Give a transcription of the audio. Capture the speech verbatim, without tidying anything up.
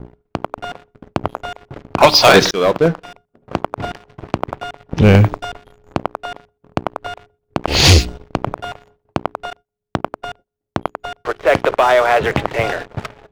Outside. Are they still out there? Yeah. Protect the biohazard container.